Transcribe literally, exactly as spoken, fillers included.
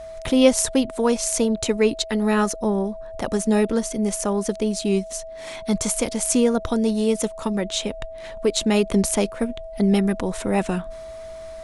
Clear's sweet voice seemed to reach and rouse all that was noblest in the souls of these youths, and to set a seal upon the years of comradeship, which made them sacred and memorable forever.